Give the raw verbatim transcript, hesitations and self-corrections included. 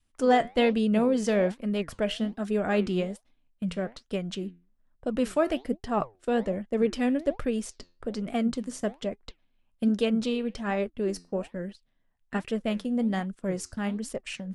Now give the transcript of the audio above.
Let there be no reserve in the expression of your ideas, interrupted Genji. But before they could talk further, the return of the priest put an end to the subject, and Genji retired to his quarters, after thanking the nun for his kind reception.